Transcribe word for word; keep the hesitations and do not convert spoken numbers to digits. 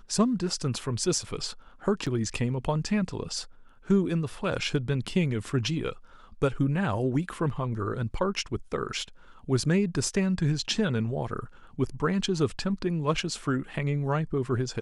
Some distance from Sisyphus, Hercules came upon Tantalus, who in the flesh had been king of Phrygia, but who now, weak from hunger and parched with thirst, was made to stand to his chin in water, with branches of tempting luscious fruit hanging ripe over his head.